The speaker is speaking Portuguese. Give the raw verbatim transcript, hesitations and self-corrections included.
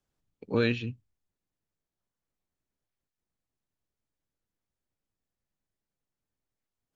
hoje.